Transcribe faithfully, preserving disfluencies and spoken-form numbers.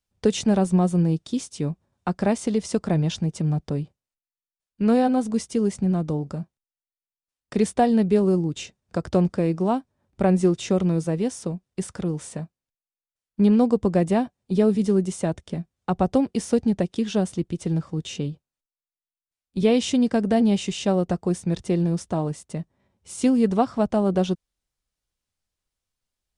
точно размазанные кистью, окрасили все кромешной темнотой. Но и она сгустилась ненадолго. Кристально-белый луч, как тонкая игла, пронзил черную завесу и скрылся. Немного погодя, я увидела десятки, а потом и сотни таких же ослепительных лучей. Я еще никогда не ощущала такой смертельной усталости, сил едва хватало даже